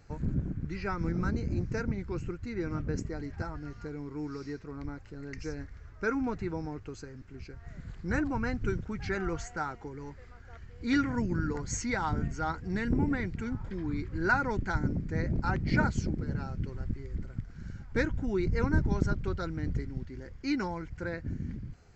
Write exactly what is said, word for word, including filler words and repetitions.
Diciamo in, in termini costruttivi è una bestialità mettere un rullo dietro una macchina del genere, per un motivo molto semplice. Nel momento in cui c'è l'ostacolo, il rullo si alza nel momento in cui la rotante ha già superato la pietra, per cui è una cosa totalmente inutile. Inoltre